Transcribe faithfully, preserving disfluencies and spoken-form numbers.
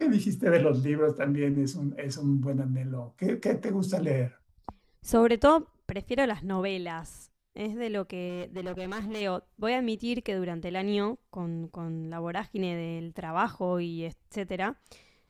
¿Qué dijiste de los libros? También es un, es un buen anhelo. ¿Qué, qué te gusta leer? Sobre todo, prefiero las novelas. Es de lo que, de lo que más leo. Voy a admitir que durante el año, con, con la vorágine del trabajo y etcétera,